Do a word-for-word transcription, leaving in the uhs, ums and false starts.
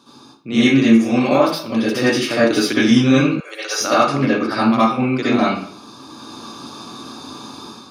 Neben dem Wohnort und der Tätigkeit des Beliehenen wird das Datum der Bekanntmachung genannt.